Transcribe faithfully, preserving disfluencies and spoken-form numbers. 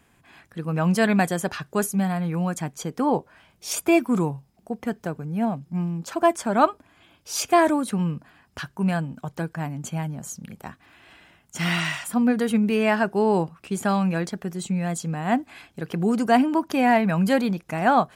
그리고 명절을 맞아서 바꿨으면 하는 용어 자체도 시댁으로 꼽혔더군요. 음, 처가처럼 시가로 좀 바꾸면 어떨까 하는 제안이었습니다. 자, 선물도 준비해야 하고 귀성 열차표도 중요하지만 이렇게 모두가 행복해야 할 명절이니까요.